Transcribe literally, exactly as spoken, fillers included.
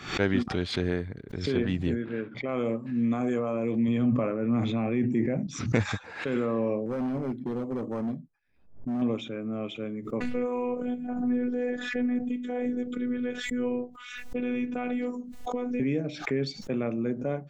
He visto ese, ese sí, vídeo. Claro, nadie va a dar un millón para ver unas analíticas, pero bueno, el cura propone. No lo sé, no lo sé, Nico. Pero a nivel de genética y de privilegio hereditario, ¿cuál dirías que es el atleta